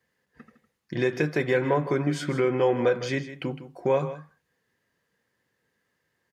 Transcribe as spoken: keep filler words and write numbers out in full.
Il était également connu sous le nom Majid Touggourt.